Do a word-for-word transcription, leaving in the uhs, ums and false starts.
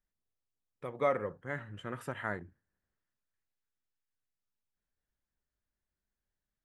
طب جرب، ها مش هنخسر حاجة.